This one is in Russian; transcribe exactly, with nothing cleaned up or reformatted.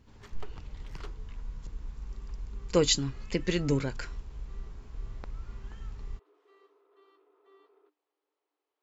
Точно, ты придурок.